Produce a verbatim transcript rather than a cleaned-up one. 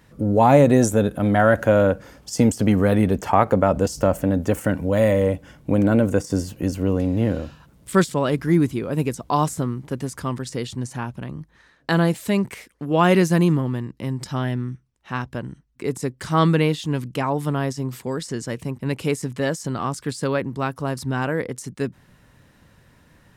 why it is that America seems to be ready to talk about this stuff in a different way when none of this is, is really new. First of all, I agree with you. I think it's awesome that this conversation is happening. And I think, why does any moment in time happen? It's a combination of galvanizing forces. I think in the case of this and Oscar So White and Black Lives Matter, it's the